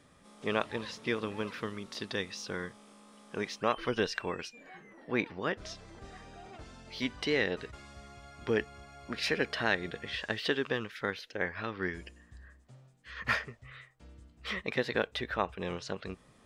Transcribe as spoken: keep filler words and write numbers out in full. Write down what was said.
You're not gonna steal the win from me today, sir. At least not for this course. Wait, what? He did. But we should have tied. I, sh I should have been first there. How rude. I guess I got too confident or something.